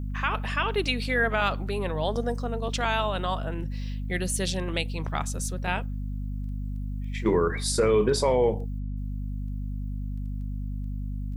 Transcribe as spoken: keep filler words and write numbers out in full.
How how did you hear about being enrolled in the clinical trial and all and your decision-making process with that? Sure. So this all